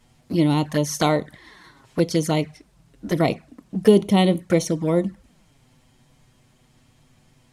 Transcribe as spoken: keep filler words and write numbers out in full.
you know, at the start, which is like the right good kind of Bristol board.